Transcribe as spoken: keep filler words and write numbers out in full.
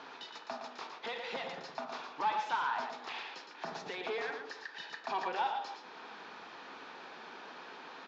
Hip, hip, right side. Stay here, pump it up.